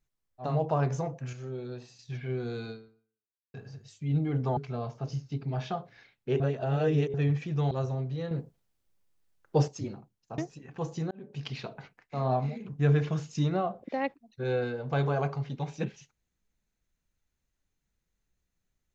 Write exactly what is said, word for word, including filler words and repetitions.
Ah, moi, par exemple, je, je suis nul dans la statistique, machin. Et euh, il y avait une fille dans la Zambienne, Faustina. Faustina, le Pikisha. Ah, il y avait Faustina. D'accord. Euh, bye bye la confidentialité.